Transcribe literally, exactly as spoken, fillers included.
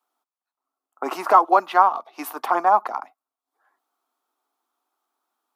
Like, he's got one job. He's the timeout guy.